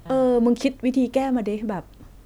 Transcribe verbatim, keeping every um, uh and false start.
เออมึงคิดวิธีแก้มาดิแบบ